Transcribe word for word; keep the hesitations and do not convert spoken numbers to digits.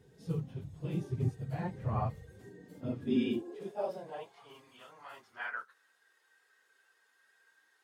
So took place against the backdrop of the two thousand nineteen Young Minds Matter